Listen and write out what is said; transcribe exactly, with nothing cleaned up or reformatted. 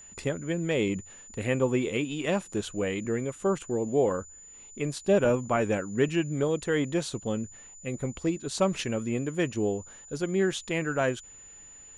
attempt been made to handle the A E F this way during the First World War, instead of by that rigid military discipline and complete assumption of the individual as a mere standardized